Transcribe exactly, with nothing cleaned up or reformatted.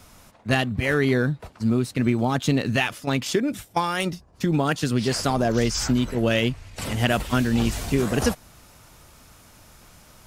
that barrier. Moose going to be watching that flank. Shouldn't find too much as we just saw that Raze sneak away and head up underneath too. But it's a